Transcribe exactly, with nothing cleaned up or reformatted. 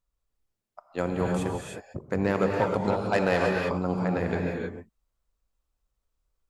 ย้อนยุคใช่ไหมเป็นแนวแบบพวกกำลังภายในมั้ยกำลังภายในเลย